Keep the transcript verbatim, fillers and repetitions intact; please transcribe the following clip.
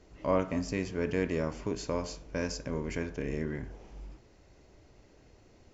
all I can say is whether they are food source pests and will be attracted to the area